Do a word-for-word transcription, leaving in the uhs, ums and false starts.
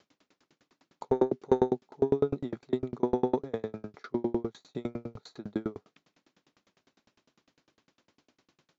Kopokun, Evelyn Goh, and Choor Singh Sidhu.